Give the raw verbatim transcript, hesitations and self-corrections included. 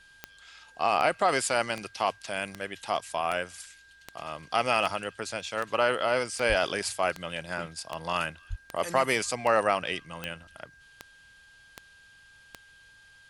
Uh, I'd probably say I'm in the top ten, maybe top five. Um, I'm not one hundred percent sure, but I, I would say at least five million hands online. Uh, probably somewhere around eight million.